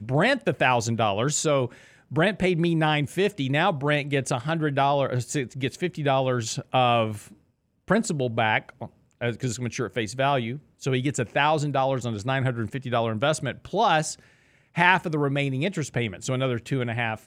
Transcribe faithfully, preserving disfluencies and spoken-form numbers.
Brent the one thousand dollars. So Brent paid me nine fifty. Now Brent gets one hundred dollars, gets fifty dollars of principal back because it's mature at face value. So he gets one thousand dollars on his nine hundred fifty dollars investment plus half of the remaining interest payment. So another two and a half